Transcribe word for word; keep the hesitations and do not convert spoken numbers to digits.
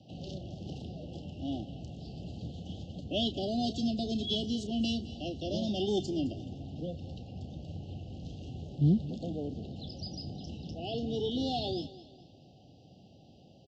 Corona వచ్చిందంట, కొంచెం care తీసుకోండి. కరోనా మళ్ళీ వచ్చిందంట. వాళ్ళు మీరు వెళ్ళి